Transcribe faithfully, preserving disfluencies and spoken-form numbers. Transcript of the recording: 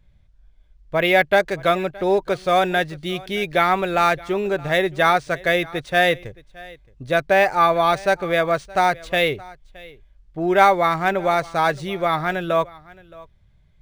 पर्यटक गंगटोकसँ नजदीकी गाम लाचुंग धरि जा सकैत छथि, जतय आवासक व्यवस्था छै, पूरा वाहन वा साझी वाहन लऽ।